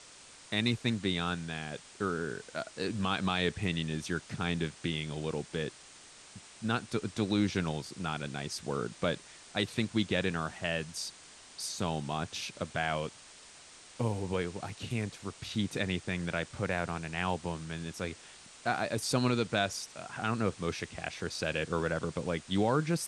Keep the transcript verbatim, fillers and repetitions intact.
anything beyond that, or uh, my my opinion is you're kind of being a little bit, not de- delusional's not a nice word, but I think we get in our heads so much about, oh, wait, I can't repeat anything that I put out on an album. And it's like, uh, someone of the best, I don't know if Moshe Kasher said it or whatever, but like, you are just